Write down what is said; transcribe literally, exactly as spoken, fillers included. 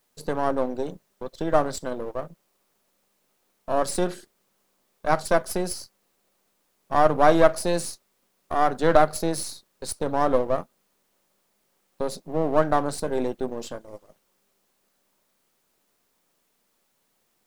इस्तेमाल होंगे वो थ्री डायमेंशनल होगा और सिर्फ एक्स एक्सिस और वाई एक्सिस और जेड एक्सिस इस्तेमाल होगा तो वो वन डायमेंशनल रिलेटिव मोशन होगा।